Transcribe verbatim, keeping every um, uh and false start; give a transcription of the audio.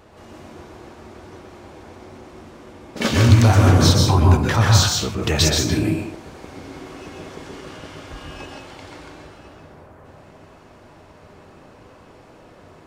Balance upon the cusp of destiny.